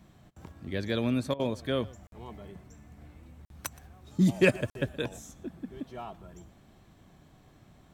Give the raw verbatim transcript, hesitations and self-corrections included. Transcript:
You guys got to win this hole. Let's go. Come on, buddy. Yes. Good job, buddy.